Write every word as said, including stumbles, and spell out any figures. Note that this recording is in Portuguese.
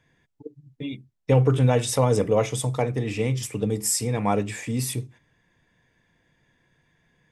tem, tem a oportunidade de, sei lá, um exemplo. Eu acho que eu sou um cara inteligente, estuda medicina, é uma área difícil.